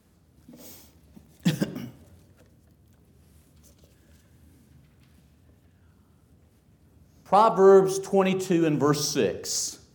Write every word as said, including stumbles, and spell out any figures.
Proverbs twenty-two and verse six.